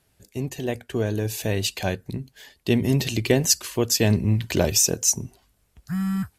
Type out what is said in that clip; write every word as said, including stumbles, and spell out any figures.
Intellektuelle Fähigkeiten dem Intelligenzquotienten gleichsetzen.